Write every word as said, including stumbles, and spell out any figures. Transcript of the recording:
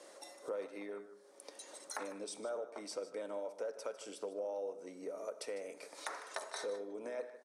right here. And this metal piece I bent off, that touches the wall of the uh, tank. So when that